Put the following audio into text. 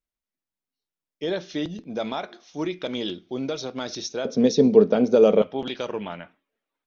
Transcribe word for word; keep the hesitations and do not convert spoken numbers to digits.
Era fill de Marc Furi Camil, un dels magistrats més importants de la República romana.